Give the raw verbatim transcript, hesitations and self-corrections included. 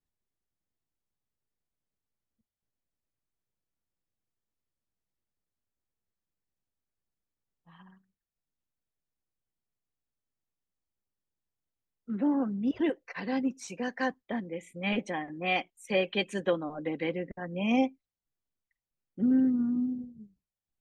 あーもう見るからに違かったんですね。じゃあね、清潔度のレベルがね。うーん。